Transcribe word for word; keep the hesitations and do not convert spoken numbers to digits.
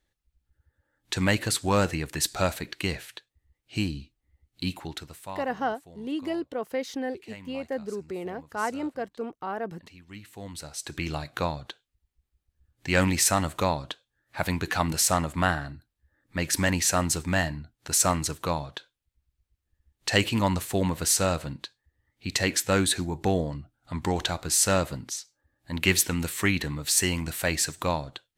To make us worthy of this perfect gift, he, equal to the Father, करः legal professional इत्येतद्रूपेण कार्यं कर्तुम् आरभत. He reforms us to be like God. The only Son of God, having become the Son of Man, makes many sons of men the sons of God. Taking on the form of a servant, he takes those who were born and brought up as servants and gives them the freedom of seeing the face of God.